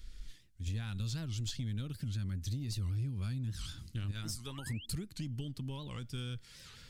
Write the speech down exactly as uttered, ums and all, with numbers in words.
Dus ja, dan zouden ze misschien weer nodig kunnen zijn. Maar drie is al heel weinig. Ja. Ja. Is er dan nog een truc, die bonte bal uit de